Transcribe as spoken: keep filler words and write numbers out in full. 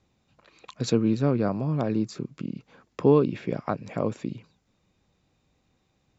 As A result you are more likely to be poor if you are unhealthy